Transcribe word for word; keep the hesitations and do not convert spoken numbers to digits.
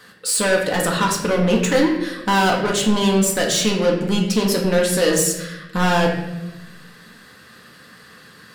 served as a hospital matron, uh, which means that she would lead teams of nurses uh,